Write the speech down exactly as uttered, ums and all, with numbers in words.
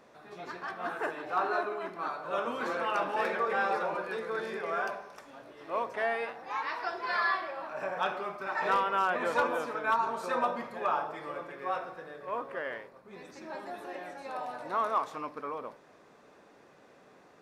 Dalla lui in mano. Da lui sono la moglie a casa, lo dico io, eh. Ok. Al contrario. Al contrario. No, no, non, siamo, non siamo abituati noi a tenere. Ok. Quindi, no, no, sono per loro.